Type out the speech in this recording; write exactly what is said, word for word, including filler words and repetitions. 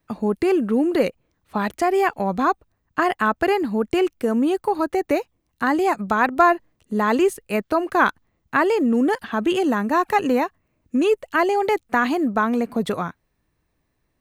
Hotel room ᱨᱮ ᱯᱷᱟᱨᱪᱟ ᱨᱮᱭᱟᱜ ᱚᱵᱷᱟᱵ ᱟᱨ ᱟᱯᱮᱨᱮᱱ ᱦᱳᱴᱮᱞ ᱠᱟᱹᱢᱤᱭᱟᱹ ᱠᱚ ᱦᱚᱛᱮᱛᱮ ᱟᱞᱮᱭᱟᱜ ᱵᱟᱨᱵᱟᱨ ᱞᱟᱹᱞᱤᱥ ᱮᱛᱚᱢᱠᱟᱜ ᱟᱞᱮ ᱱᱩᱱᱟᱹᱜ ᱦᱟᱹᱵᱤᱡᱼᱮ ᱞᱟᱸᱜᱟ ᱟᱠᱟᱫ ᱞᱮᱭᱟ ᱱᱤᱛ ᱟᱞᱮ ᱚᱸᱰᱮ ᱛᱟᱦᱮᱱ ᱵᱟᱝᱞᱮ ᱠᱷᱚᱡᱚᱜᱼᱟ ᱾